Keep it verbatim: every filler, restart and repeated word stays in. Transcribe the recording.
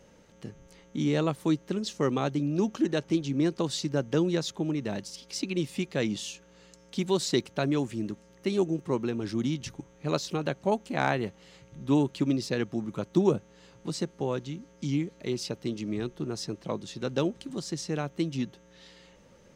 e ela foi transformada em núcleo de atendimento ao cidadão e às comunidades. O que, que significa isso? Que você que está me ouvindo tem algum problema jurídico relacionado a qualquer área do que o Ministério Público atua, você pode ir a esse atendimento na Central do Cidadão, que você será atendido.